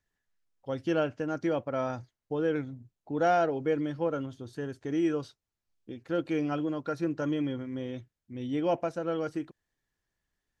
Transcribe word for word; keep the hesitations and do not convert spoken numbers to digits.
cualquier alternativa para poder curar o ver mejor a nuestros seres queridos. Eh, creo que en alguna ocasión también me, me, me llegó a pasar algo así